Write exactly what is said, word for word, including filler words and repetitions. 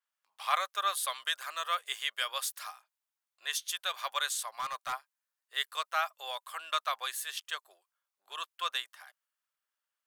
ଭାରତର ସମ୍ବିଧାନର ଏହି ବ୍ୟବସ୍ଥା ନିଶ୍ଚିତ ଭାବରେ ସମାନତା, ଏକତା ଓ ଅଖଣ୍ଡତା ବୈଶିଷ୍ଟ୍ୟକୁ ଗୁରୁତ୍ୱ ଦେଇଥାଏ।